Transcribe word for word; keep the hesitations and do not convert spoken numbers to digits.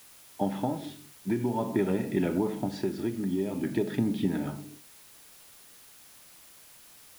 En France, Déborah Perret est la voix française régulière de Catherine Keener.